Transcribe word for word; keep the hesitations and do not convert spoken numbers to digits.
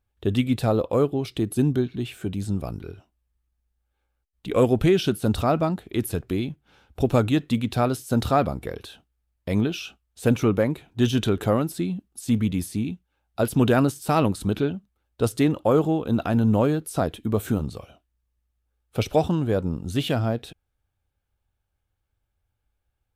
Der digitale Euro steht sinnbildlich für diesen Wandel. Die Europäische Zentralbank E Z B propagiert digitales Zentralbankgeld, englisch Central Bank Digital Currency C B D C, als modernes Zahlungsmittel, das den Euro in eine neue Zeit überführen soll. Versprochen werden Sicherheit,